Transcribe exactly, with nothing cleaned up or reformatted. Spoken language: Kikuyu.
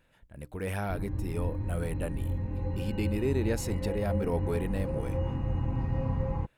na nĩ kũrehaga gĩtĩo na wendani ihinda-inĩ rĩrĩ rĩa century ya mĩrongo ĩrĩ na ĩmwe.